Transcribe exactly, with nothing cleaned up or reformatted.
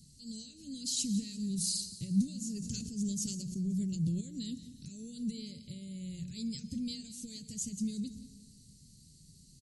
A nove nós tivemos é, duas etapas lançadas para o governador, né? Onde é, a, a primeira foi até sete mil habitantes.